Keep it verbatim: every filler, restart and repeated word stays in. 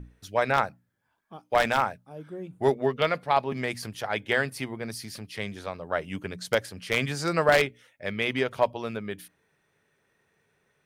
Why not? Why not? I agree. We're we're gonna probably make some. Ch- I guarantee we're gonna see some changes on the right. You can expect some changes in the right and maybe a couple in the midfield.